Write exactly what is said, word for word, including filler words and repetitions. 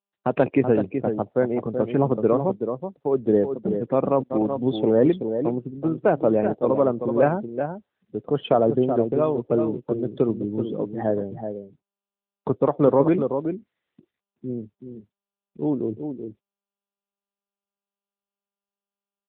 حتى الكيسه دي حرفيا ايه كنت بشيلها في الدراسه فوق الدولاب، تتطرب وتبوظ في الغالب او مش بتحصل يعني الطلبه لما تملاها بتخش على البنج وكده والكونكتور بيبوظ او في حاجه يعني. كنت اروح للراجل للراجل قول قول قول